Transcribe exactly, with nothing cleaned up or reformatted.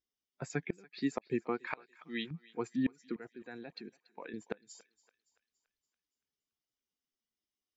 A circular piece of paper colored green was used to represent lettuce, for instance.